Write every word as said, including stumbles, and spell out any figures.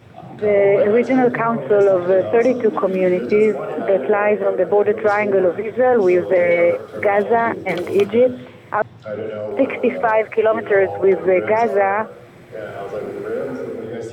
the Regional Council of uh, thirty-two communities that lies on the border triangle of Israel with uh, Gaza and Egypt. sixty-five kilometers with uh, Gaza